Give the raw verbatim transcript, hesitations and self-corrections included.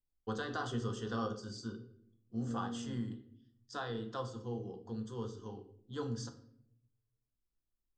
我在大学所学到的知识，无法嗯去在到时候我工作的时候用上。